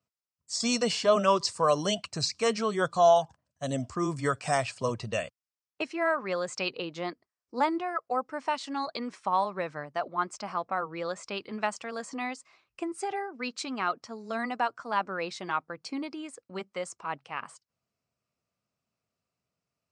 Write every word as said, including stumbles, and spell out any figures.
See the show notes for a link to schedule your call and improve your cash flow today. If you're a real estate agent, lender, or professional in Fall River that wants to help our real estate investor listeners, consider reaching out to learn about collaboration opportunities with this podcast.